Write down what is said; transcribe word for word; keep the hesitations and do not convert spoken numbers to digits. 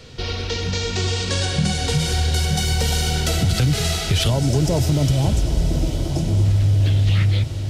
Wir schrauben runter auf hundert Grad.